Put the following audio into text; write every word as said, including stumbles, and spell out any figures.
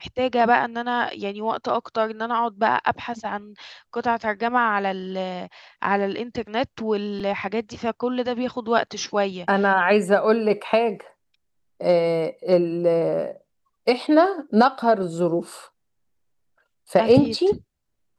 محتاجة بقى إن أنا يعني وقت أكتر إن أنا أقعد بقى أبحث عن قطع ترجمة على ال على الإنترنت والحاجات دي، فكل ده بياخد وقت شوية. انا عايزه اقول لك حاجه. آه، ال- احنا نقهر الظروف، أكيد. فانتي